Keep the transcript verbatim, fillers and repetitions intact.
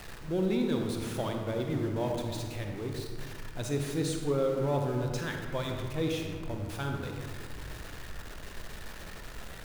Morlina was a fine baby, remarked Mister Kenwigs, as if this were rather an attack by implication upon the family.